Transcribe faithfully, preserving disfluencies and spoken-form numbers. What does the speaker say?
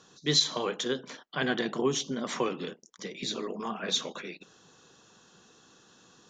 Bis heute einer der größten Erfolge der Iserlohner Eishockey.